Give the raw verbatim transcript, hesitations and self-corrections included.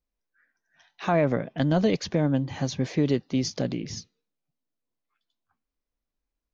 However, another experiment has refuted these studies.